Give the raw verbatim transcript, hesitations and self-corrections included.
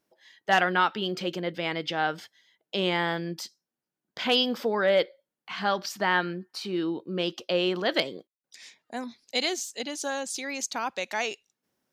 that are not being taken advantage of, and paying for it helps them to make a living. Well, it is it is a serious topic. I